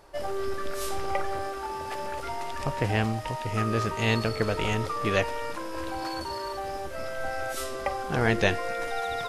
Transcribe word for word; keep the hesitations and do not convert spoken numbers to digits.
Talk to him, talk to him. There's an end, don't care about the end. You there. Alright then.